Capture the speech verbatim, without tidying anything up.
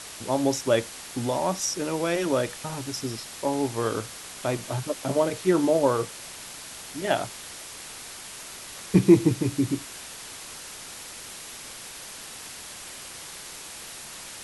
almost like loss in a way, like, oh, this is over. I I, I want to hear more. Yeah.